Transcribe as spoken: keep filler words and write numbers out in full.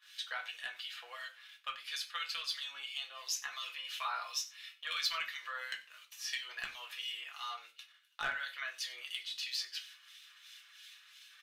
to grab an M P four, but because Pro Tools mainly handles M O V files, you always want to convert to an M O V. Um, I would recommend doing H two sixty-four.